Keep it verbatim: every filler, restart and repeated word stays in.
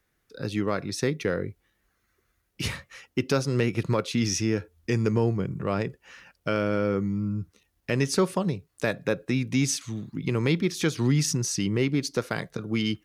as you rightly say, Jerry, it doesn't make it much easier in the moment, right? Um, and it's so funny that that the, these, you know, maybe it's just recency, maybe it's the fact that we